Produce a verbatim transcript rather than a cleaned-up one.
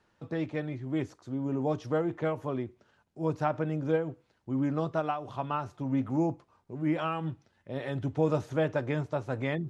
take any risks. We will watch very carefully what's happening there. We will not allow Hamas to regroup, rearm, and to pose a threat against us again.